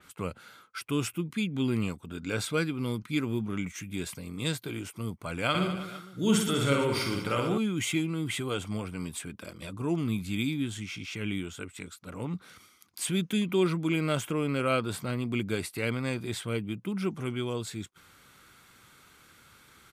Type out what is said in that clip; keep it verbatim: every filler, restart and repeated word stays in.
что ступить было некуда. Для свадебного пира выбрали чудесное место, лесную поляну, густо заросшую травой и усеянную всевозможными цветами. Огромные деревья защищали ее со всех сторон. Цветы тоже были настроены радостно, они были гостями на этой свадьбе. Тут же пробивался из